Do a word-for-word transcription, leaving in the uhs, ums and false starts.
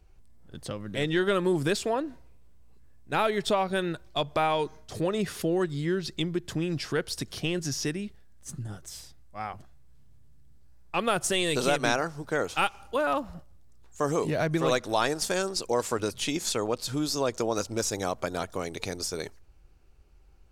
It's overdue. And you're going to move this one? Now you're talking about twenty-four years in between trips to Kansas City? It's nuts. Wow. I'm not saying it Does that matter? Be, Who cares? I, well... For who? Yeah, I'd be for like, like Lions fans or for the Chiefs or what's who's like the one that's missing out by not going to Kansas City?